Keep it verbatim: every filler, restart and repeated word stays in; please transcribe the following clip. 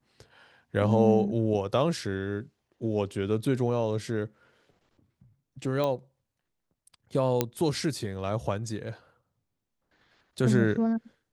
然后我当时我觉得最重要的是，就是要要做事情来缓解，就是